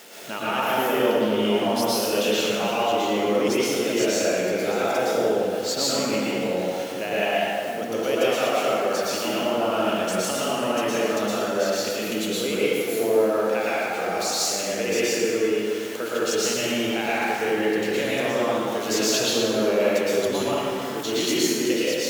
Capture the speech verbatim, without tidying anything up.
Now, I feel the need almost that just apology, or at least the P S A, because I've told so many people that with the way they talk about this, if you don't want to, someone might take a ton of risk if you just wait for pack drops and basically purchase any pack that you're going to get on, which is essentially the way to lose money, which used to be the case.